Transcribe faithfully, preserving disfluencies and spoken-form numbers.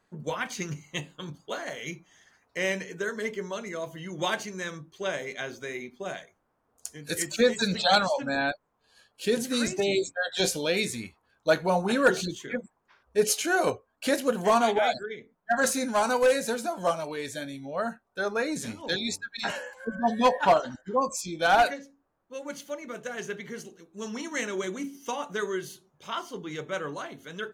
watching him play, and they're making money off of you watching them play as they play. It, it's, it's kids it's, in it's, general, it's, man. Kids these crazy. days, they're just lazy. Like when we were kids, true. it's true. Kids would run away. I agree. Ever seen Runaways? There's no Runaways anymore. They're lazy. No. There used to be no milk carton. You don't see that. Because, well, what's funny about that is that because when we ran away, we thought there was possibly a better life, and there